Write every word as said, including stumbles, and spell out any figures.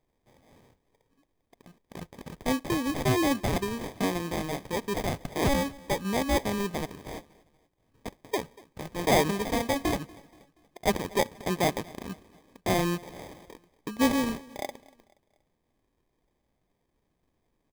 And so we find our bodies and their network with that force that never anybody. So, we're diving into my background. Okay, yes, I'm devastated. And this is